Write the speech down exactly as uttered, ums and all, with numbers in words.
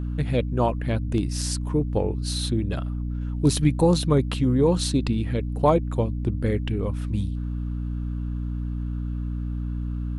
I had not had these scruples sooner was because my curiosity had quite got the better of me.